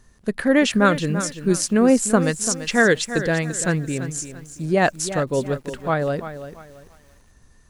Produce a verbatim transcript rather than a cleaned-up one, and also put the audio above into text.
The Kurdish mountains, whose snowy summits cherished the dying sunbeams, yet struggled with the twilight.